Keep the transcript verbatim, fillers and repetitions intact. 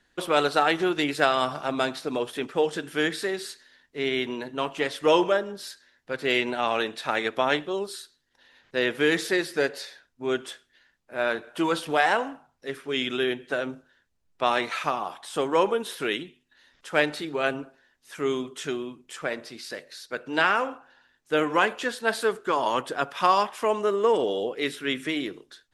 as well as I do, these are amongst the most important verses in not just Romans, but in our entire Bibles. They're verses that would uh, do us well if we learned them by heart. So Romans three, twenty-one through to twenty-six. But now the righteousness of God apart from the law is revealed,